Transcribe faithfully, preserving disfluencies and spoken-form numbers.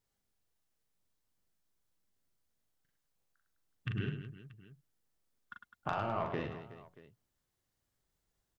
Ujú. Ah, ok.